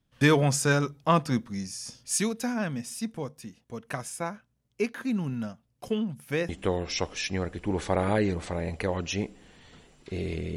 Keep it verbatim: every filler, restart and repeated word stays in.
Deroncel Entreprise. Si vous avez supporté podcast ça, écris-nous dans convert. So, Signore, che tu lo farai e lo farai anche oggi. E